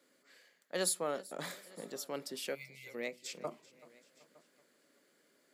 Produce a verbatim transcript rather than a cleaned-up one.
I just want I just want to show you the reaction.